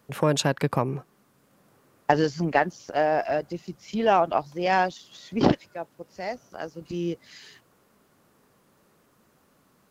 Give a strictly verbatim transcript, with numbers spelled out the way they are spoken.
Vorentscheid gekommen? Also es ist ein ganz äh, diffiziler und auch sehr schwieriger Prozess. Also die